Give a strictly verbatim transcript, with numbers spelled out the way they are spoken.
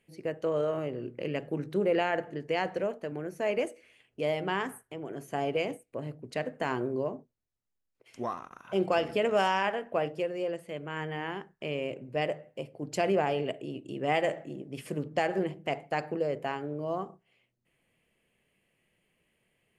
música, todo, el- el- la cultura, el arte, el teatro está en Buenos Aires y además en Buenos Aires podés escuchar tango en ¡Guau! ¡Qué cualquier lindo! bar, cualquier día de la semana, eh, ver, escuchar y bailar y, y ver y disfrutar de un espectáculo de tango